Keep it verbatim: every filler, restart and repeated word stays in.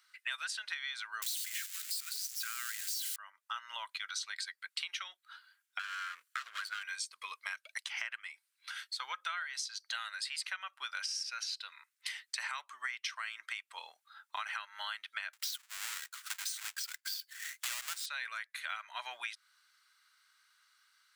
Now this interview is a real special one. So this is Darius from Unlock Your Dyslexic Potential, um, otherwise known as the Bullet Map Academy. So what Darius has done is he's come up with a system to help retrain people on how mind maps work for dyslexics. Yeah, I must say, like, um, I've always